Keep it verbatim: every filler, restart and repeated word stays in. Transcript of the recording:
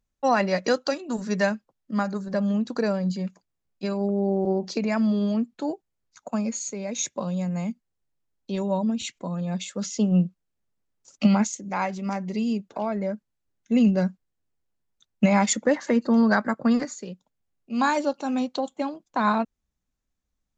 Olha, eu tô em dúvida, uma dúvida muito grande. Eu queria muito conhecer a Espanha, né? Eu amo a Espanha, acho assim, uma cidade, Madrid, olha, linda, né? Acho perfeito um lugar para conhecer. Mas eu também tô tentada.